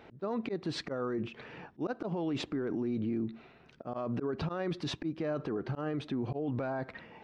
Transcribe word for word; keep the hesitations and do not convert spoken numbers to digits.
Don't get discouraged. Let the Holy Spirit lead you. Uh, there were times to speak out. There were times to hold back.